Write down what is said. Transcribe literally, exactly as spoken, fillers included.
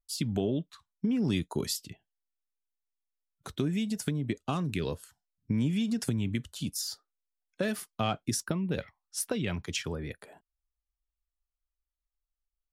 Сиболт, милые кости. Кто видит в небе ангелов, не видит в небе птиц. Ф А Искандер. Стоянка человека.